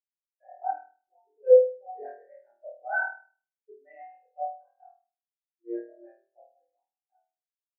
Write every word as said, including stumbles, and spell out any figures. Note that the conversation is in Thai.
แต่ว่าหมอเลยหมออยากจะแนะนำบอกว่าคุณแม่อาจจะต้องผ่าตัดเนื้อตรงนั้นออกไปก่อนครับ